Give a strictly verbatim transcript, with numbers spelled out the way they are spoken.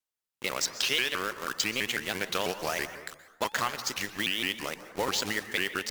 You know, as a kid or, or teenager, young adult, like, what comics did you read? Like, what were some of your favorites?